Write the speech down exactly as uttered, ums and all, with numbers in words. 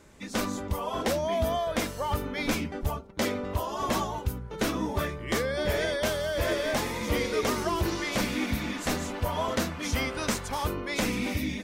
Jesus brought oh, me. He brought me. He brought me all the way. Yeah. yeah. Jesus brought me. Jesus brought me. Jesus taught me.